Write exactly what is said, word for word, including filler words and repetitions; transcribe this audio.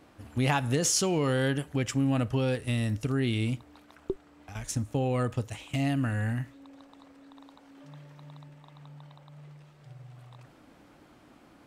We have this sword, which we want to put in three. Axe in four. Put the hammer.